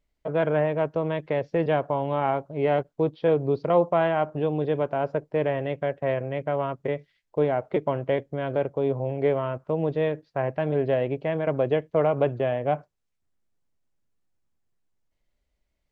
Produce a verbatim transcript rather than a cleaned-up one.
अगर रहेगा तो मैं कैसे जा पाऊंगा, आ- या कुछ दूसरा उपाय आप जो मुझे बता सकते रहने का, ठहरने का वहाँ पे, कोई आपके कांटेक्ट में अगर कोई होंगे वहाँ तो मुझे सहायता मिल जाएगी क्या, मेरा बजट थोड़ा बच जाएगा।